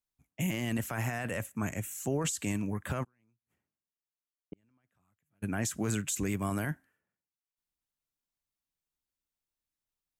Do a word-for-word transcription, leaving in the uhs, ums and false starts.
And if I had, if my if foreskin were covering the end of my cock, if I had a nice wizard sleeve on there,